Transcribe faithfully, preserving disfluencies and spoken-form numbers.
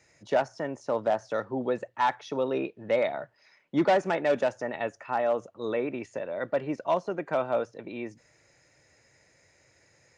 Justin Sylvester, who was actually there. You guys might know Justin as Kyle's lady sitter, but he's also the co-host of E's